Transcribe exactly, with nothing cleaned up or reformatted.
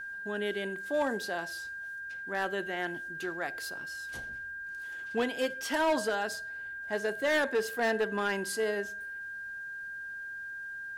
when it informs us rather than directs us. When it tells us, as a therapist friend of mine says,